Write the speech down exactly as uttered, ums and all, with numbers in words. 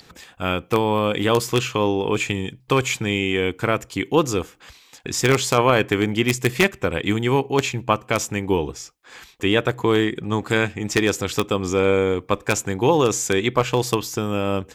то я услышал очень точный краткий отзыв. Сереж Сова – это евангелист эффектора, и у него очень подкастный голос. И я такой, ну-ка, интересно, что там за подкастный голос, и пошел, собственно,